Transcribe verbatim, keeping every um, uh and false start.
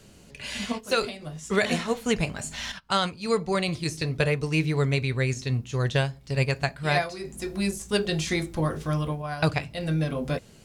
Hopefully so, painless. Right, hopefully painless. Um, you were born in Houston, but I believe you were maybe raised in Georgia. Did I get that correct? Yeah, we we lived in Shreveport for a little while. Okay. In the middle, but